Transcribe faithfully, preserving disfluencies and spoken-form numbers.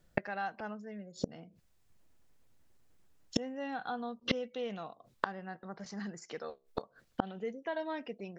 だから楽しみですね。全然あの PayPay のあれな私なんですけど、あのデジタルマーケティン